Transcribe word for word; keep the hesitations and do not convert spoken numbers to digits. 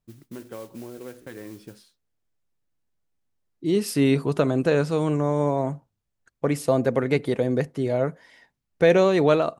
mercado como de referencias. Y sí, justamente eso es un nuevo horizonte por el que quiero investigar, pero igual a-